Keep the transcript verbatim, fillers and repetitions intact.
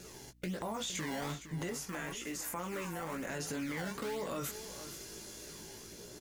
In Austria, this match is fondly known as the Miracle of